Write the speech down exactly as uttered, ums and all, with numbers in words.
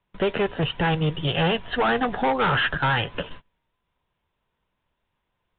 Entwickelt sich deine Diät zu einem Hungerstreik?